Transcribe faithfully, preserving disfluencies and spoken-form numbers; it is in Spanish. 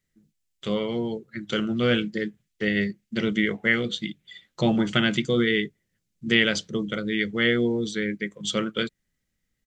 todo, en todo el mundo del- del- de, de los videojuegos y como muy fanático de, de las productoras de videojuegos, de, de consolas,